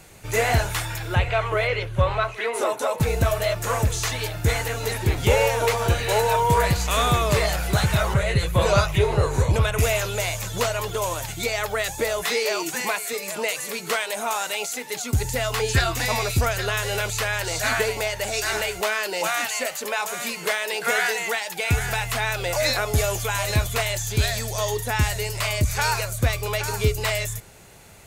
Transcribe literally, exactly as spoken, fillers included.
Death, like I'm ready for my funeral. Talking all that broke shit, better miss me. Yeah, and I'm fresh to uh, death, like I'm ready for uh, my funeral. No matter where I'm at, what I'm doing, yeah, I rap L V. L V. My city's next, we grinding hard, ain't shit that you could tell me. Tell me. I'm on the front line and I'm shining. Shine. They mad, they hating, they whining. Whining. Shut your mouth and keep grinding, cause grinding. This rap game's about timing. Yeah. I'm young, fly, and I'm flashy. You old, tired, and ashy. Got the swag to make them get nasty.